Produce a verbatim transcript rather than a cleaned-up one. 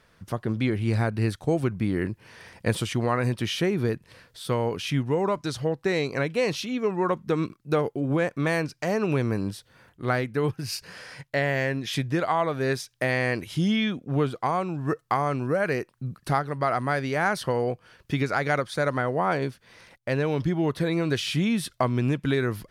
fucking beard. He had his COVID beard, and so she wanted him to shave it. So she wrote up this whole thing, and again, she even wrote up the the man's and women's. Like there was, and she did all of this, and he was on on Reddit talking about, am I the asshole because I got upset at my wife? And then when people were telling him that she's a manipulative